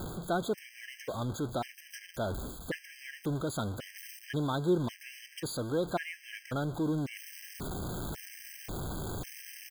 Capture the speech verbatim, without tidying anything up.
ताच्यो आमच्यो तात तुमकां सांगता आनी मागीर सगळे कारणान करून